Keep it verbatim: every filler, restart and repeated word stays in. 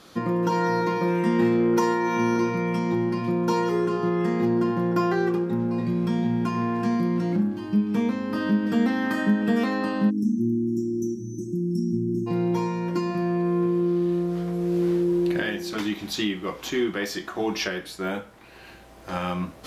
So as you can see, you've got two basic chord shapes there. Um,